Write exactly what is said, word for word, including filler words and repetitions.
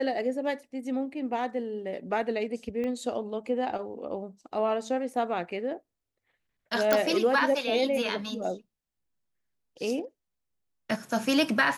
لا الاجازه بقى تبتدي ممكن بعد ال... بعد العيد الكبير ان شاء الله كده، او او او على شهر سبعة كده. اخطفي لك فالوقت بقى ده في العيد بيتهيألي يا هيبقى حلو اماني. قوي. ايه؟ اخطفي لك بقى